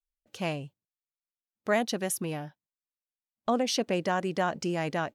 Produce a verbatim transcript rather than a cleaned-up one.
K. Branch of Isthmia. Ownership A.E.D.I.